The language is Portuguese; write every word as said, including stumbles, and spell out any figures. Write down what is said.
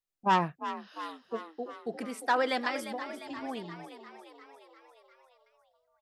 Tá. O o o cristal ele é mais bom do que ruim.